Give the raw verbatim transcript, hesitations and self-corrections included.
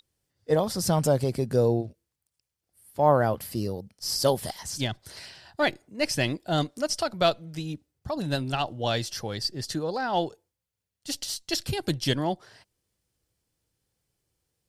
It also sounds like it could go far outfield so fast. Yeah. All right, next thing, um, let's talk about the probably the not wise choice is to allow just, just, just camp in general.